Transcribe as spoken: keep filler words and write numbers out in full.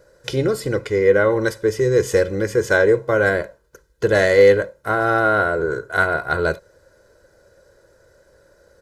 Kino, sino que era una especie de ser necesario para traer al- a, a la